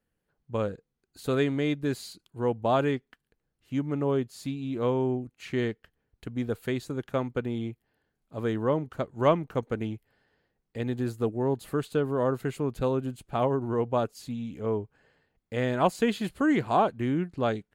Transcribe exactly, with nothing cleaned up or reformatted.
But so they made this robotic humanoid C E O chick to be the face of the company, of a rum co- rum company, and it is the world's first ever artificial intelligence powered robot C E O. And I'll say she's pretty hot, dude. Like,